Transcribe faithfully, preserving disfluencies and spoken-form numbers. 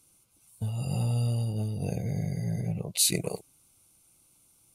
Uh, I don't see no